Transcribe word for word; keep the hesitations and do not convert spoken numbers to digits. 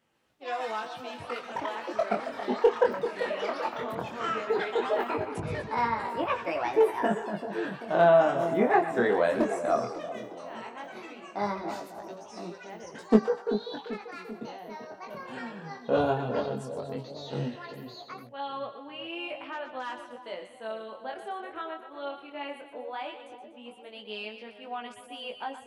You know, watch me sit in a black room and, you know, uh, you have three wins, so. uh, you have three wins, so. Yeah, I had three. Uh, uh, that's funny. Well, we had a blast with this, so let us know in the comments below if you guys liked these mini games or if you want to see us